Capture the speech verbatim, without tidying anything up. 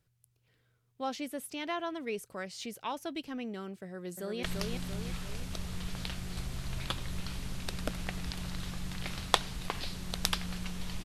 While she's a standout on the race course, she's also becoming known for her resilient, resilient, resilient,